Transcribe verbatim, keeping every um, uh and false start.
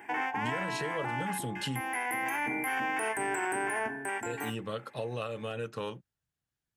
Bir ara şey vardı biliyor musun ki? E, iyi bak, Allah'a emanet ol.